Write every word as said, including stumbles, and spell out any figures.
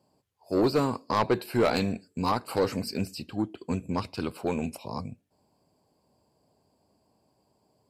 Rosa arbeitet für ein Marktforschungsinstitut und macht Telefonumfragen.